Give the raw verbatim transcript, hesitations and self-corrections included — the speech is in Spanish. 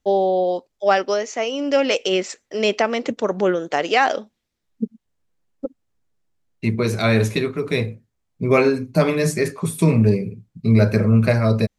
o, o algo de esa índole, es netamente por voluntariado. Y pues, a ver, es que yo creo que igual también es, es costumbre. Inglaterra nunca ha dejado de